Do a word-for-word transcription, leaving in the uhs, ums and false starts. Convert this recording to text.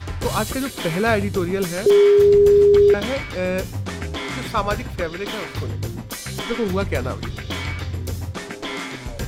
तो आज का जो पहला एडिटोरियल है है जो सामाजिक फैब्रिक है उसको लेकर। देखो हुआ क्या ना,